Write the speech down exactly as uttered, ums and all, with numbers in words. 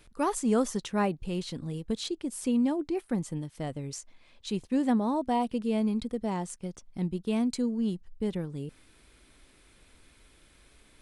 Graciosa tried patiently, but she could see no difference in the feathers. She threw them all back again into the basket and began to weep bitterly.